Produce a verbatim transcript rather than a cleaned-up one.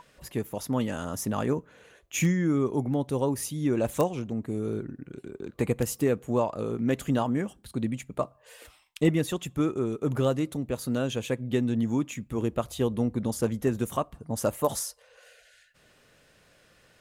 parce que forcément il y a un scénario. Tu euh, augmenteras aussi euh, la forge, donc euh, le, ta capacité à pouvoir euh, mettre une armure, parce qu'au début tu peux pas. Et bien sûr, tu peux euh, upgrader ton personnage à chaque gain de niveau. Tu peux répartir donc dans sa vitesse de frappe, dans sa force.